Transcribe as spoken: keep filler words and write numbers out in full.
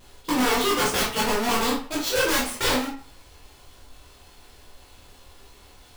You know, he was after her money, and she lets him.